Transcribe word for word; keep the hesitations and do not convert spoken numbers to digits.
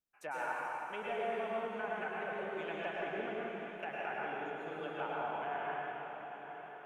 จะไม่ได้เพิ่มขึ้นมากนักในทุกปีหลังจากสิ่งที่มันแตกต่างกันคือเหมือนหลัก